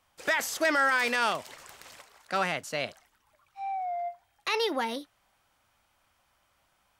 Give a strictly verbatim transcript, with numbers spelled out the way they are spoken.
Best swimmer I know. Go ahead, say it. Anyway,